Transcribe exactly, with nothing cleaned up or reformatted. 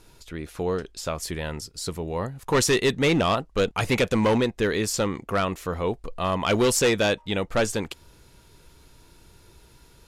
for South Sudan's civil war. Of course, it, it may not, but I think at the moment there is some ground for hope. Um, I will say that, you know, President